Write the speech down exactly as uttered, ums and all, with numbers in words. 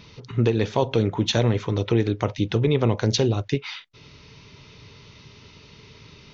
delle foto in cui c'erano i fondatori del partito venivano cancellati